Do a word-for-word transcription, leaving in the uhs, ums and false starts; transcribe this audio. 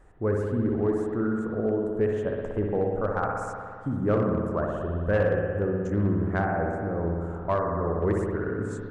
Was he oysters, old fish at table, perhaps he young flesh in bed, though June has no are no oysters.